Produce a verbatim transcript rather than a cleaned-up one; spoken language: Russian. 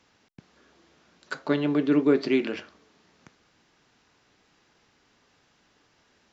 какой нибудь другой триллер